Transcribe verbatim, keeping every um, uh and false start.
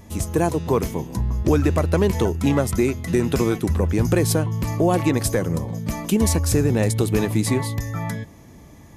registrado Corfo, o el departamento I más D dentro de tu propia empresa o alguien externo. ¿Quiénes acceden a estos beneficios?